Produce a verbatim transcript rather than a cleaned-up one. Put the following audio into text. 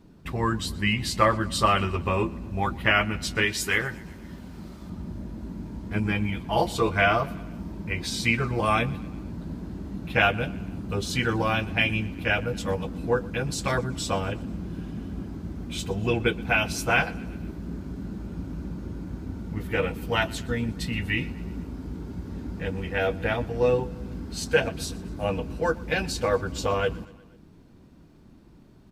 towards the starboard side of the boat, more cabinet space there. And then you also have a cedar-lined cabinet. Those cedar-lined hanging cabinets are on the port and starboard side. Just a little bit past that, we've got a flat screen T V, and we have down below steps on the port and starboard side